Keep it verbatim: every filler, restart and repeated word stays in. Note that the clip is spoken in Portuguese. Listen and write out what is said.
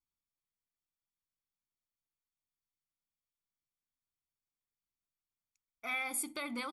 É, se perdeu